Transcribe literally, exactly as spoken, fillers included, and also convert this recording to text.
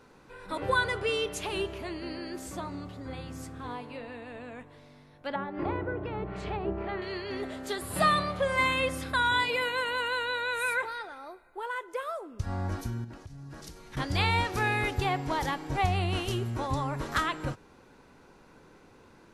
I wanna be taken someplace higher, but I never get taken to someplace higher. Swallow? Well, I don't. I never get what I pray for. I